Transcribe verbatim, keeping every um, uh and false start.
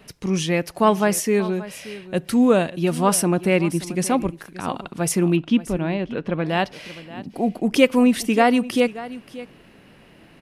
projeto, qual vai ser a tua e a vossa matéria de investigação, porque vai ser uma equipa, não é, a trabalhar, o, o que é que vão investigar e o que é que